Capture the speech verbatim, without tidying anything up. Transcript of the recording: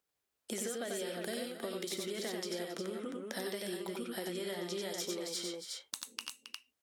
Izooba ryakaire omu bicu by'erangi ya bururu kandi ahaiguru hariyo erangi ya kinekye.